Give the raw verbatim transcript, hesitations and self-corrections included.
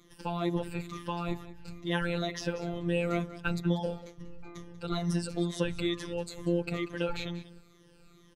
five or fifty-five, the Arri Alexa or mirror, and more. The lens is also geared towards four K production.